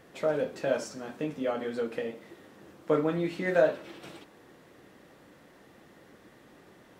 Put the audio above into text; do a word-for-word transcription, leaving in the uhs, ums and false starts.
Try to test, and I think the audio is okay. But when you hear that